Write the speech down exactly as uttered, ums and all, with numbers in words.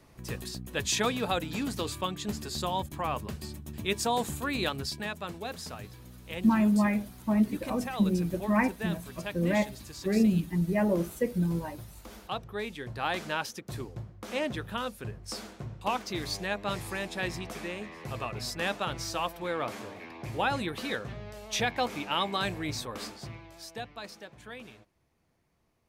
tips that show you how to use those functions to solve problems. It's all free on the Snap-on website. And my YouTube. wife pointed out to me the brightness of the red, green, and yellow signal lights. Upgrade your diagnostic tool and your confidence. Talk to your Snap-on franchisee today about a Snap-on software upgrade. While you're here, check out the online resources, step-by-step training,